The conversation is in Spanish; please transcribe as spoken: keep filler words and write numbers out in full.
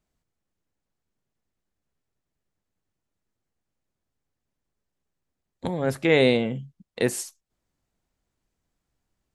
No, es que es